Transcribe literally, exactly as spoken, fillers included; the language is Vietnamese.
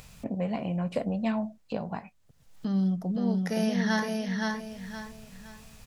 với lại nói chuyện với nhau kiểu vậy. Ừ, cũng Ừ, ok cũng ha. ok ha.